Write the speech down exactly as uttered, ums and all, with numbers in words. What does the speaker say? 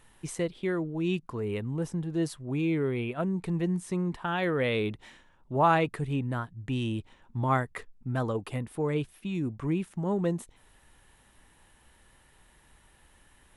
We sit here weekly and listen to this weary, unconvincing tirade. Why could he not be Mark Mellowkent for a few brief moments?